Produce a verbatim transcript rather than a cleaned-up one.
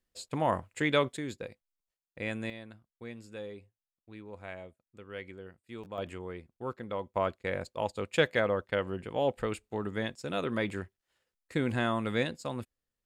It's tomorrow, Tree Dog Tuesday. And then Wednesday, we will have the regular Fueled by Joy Working Dog podcast. Also, check out our coverage of all pro sport events and other major coonhound events on the